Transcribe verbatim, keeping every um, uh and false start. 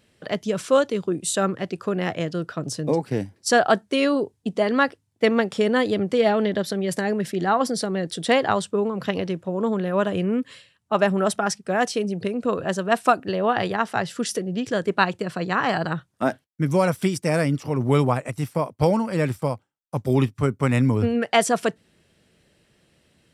at de har fået det ry, som at det kun er adult content. Okay. Så, og det er jo i Danmark, dem man kender, jamen det er jo netop, som jeg snakkede med Fie Laursen, som er totalt afspunget omkring, at det er porno, hun laver derinde, og hvad hun også bare skal gøre at tjene sine penge på. Altså, hvad folk laver, er jeg faktisk fuldstændig ligeglad. Det er bare ikke derfor, jeg er der. Nej. Men hvor er der flest er der inden, tror du, worldwide? Er det for porno, eller er det for at bruge det på, på en anden måde? Mm, altså, for